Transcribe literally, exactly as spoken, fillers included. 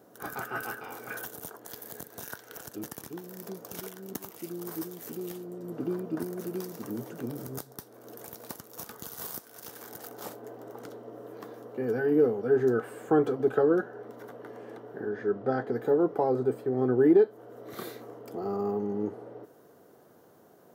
Okay, there you go. There's your front of the cover. There's your back of the cover. Pause it if you want to read it. Um,